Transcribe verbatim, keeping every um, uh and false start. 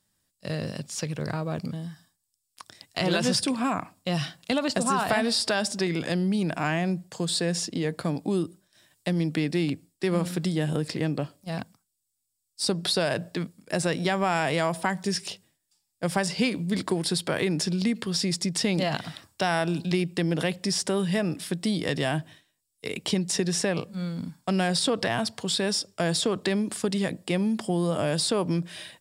øh, at så kan du ikke arbejde med... Eller, eller hvis du har. Ja, eller hvis altså, du har, det er faktisk ja. største del af min egen proces i at komme ud af min B D, det var mm. fordi, jeg havde klienter. Ja. Så, så det, altså, jeg var, jeg var faktisk... Jeg var faktisk helt vildt god til at spørge ind til lige præcis de ting, ja. der ledte dem et rigtigt sted hen, fordi at jeg øh, kendte til det selv. Mm. Og når jeg så deres proces, og jeg så dem få de her gennembrud, og jeg så dem